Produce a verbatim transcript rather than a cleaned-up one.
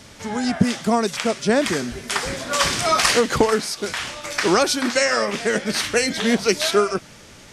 Three-peat Carnage Cup champion. Of course, the Russian Bear over here in the Strange Music shirt.